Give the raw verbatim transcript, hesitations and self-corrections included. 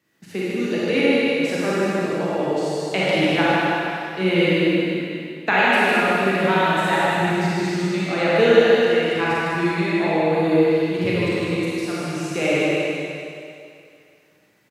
finde ud af det, så går det ud over vores atleter. Øh, der er ikke noget, at det har en svær politisk beslutning, og jeg ved, at det er Karsten Hønge og øh, Michael Olsen, som vi skal